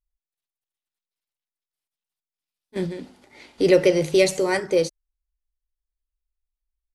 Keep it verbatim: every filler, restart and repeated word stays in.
Ujú. Y lo que decías tú antes.